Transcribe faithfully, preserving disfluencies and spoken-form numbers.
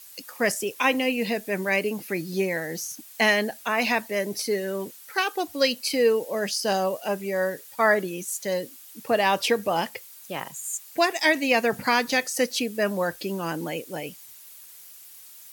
Chrissy, I know you have been writing for years, and I have been to probably two or so of your parties to put out your book. Yes. What are the other projects that you've been working on lately?